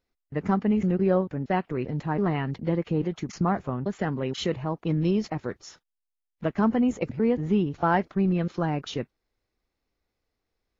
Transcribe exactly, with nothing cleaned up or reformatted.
The company's newly opened factory in Thailand dedicated to smartphone assembly should help in these efforts. The company's Xperia Z five Premium flagship